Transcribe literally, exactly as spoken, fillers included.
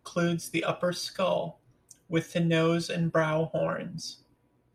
includes the upper skull, with the nose and brow horns.